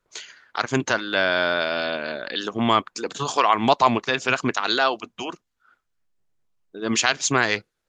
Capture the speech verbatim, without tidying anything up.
عارف انت ال- اللي هم بت- بتدخل على المطعم وتلاقي الفراخ متعلقه وبتدور. مش عارف اسمها ايه.